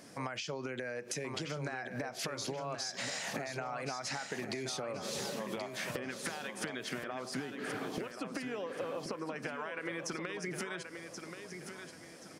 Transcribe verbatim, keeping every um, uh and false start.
on my shoulder to, to give him that, that first loss, and uh, you know, I was happy to do so. An emphatic finish, man, obviously. What's the feel of something like that, right? I mean, it's an amazing finish. I mean, it's an amazing finish.